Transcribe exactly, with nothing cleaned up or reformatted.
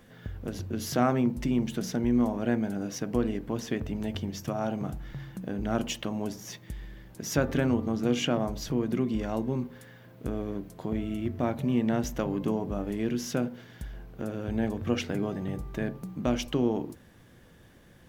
Samim tim što sam imao vremena da se bolje posvetim nekim stvarima, naročito muzici. Sad trenutno završavam svoj drugi album koji ipak nije nastao u doba virusa, nego prošle godine, te baš to